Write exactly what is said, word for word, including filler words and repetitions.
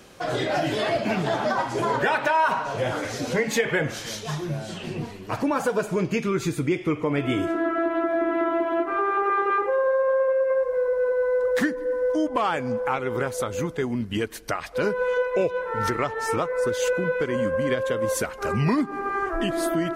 Gata! Începem! Acum să vă spun titlul și subiectul comediei. Cât umani ar vrea să ajute un biet tată o drasla să-și cumpere iubirea cea visată? M, istuit